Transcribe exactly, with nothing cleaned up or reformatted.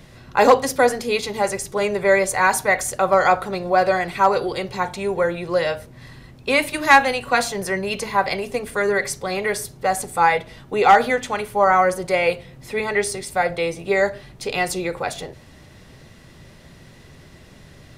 I hope this presentation has explained the various aspects of our upcoming weather and how it will impact you where you live. If you have any questions or need to have anything further explained or specified, we are here twenty-four hours a day, three hundred sixty-five days a year to answer your question.